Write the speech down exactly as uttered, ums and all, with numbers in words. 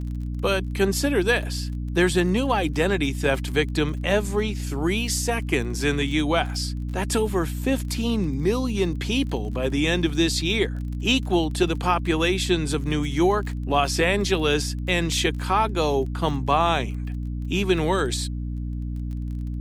But consider this. There's a new identity theft victim every three seconds in the U S. That's over fifteen million people by the end of this year, equal to the populations of New York, Los Angeles, and Chicago combined. Even worse,